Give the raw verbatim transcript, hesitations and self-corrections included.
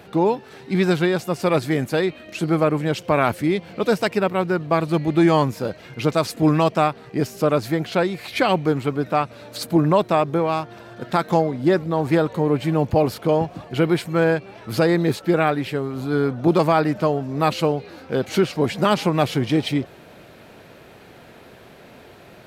i widzę, że jest nas coraz więcej, przybywa również parafii. No to jest takie naprawdę bardzo budujące, że ta wspólnota jest coraz większa i chciałbym, żeby ta wspólnota była taką jedną wielką rodziną polską, żebyśmy wzajemnie wspierali się, budowali tą naszą przyszłość, naszą, naszych dzieci.